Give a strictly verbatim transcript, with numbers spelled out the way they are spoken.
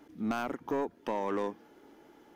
Marco Polo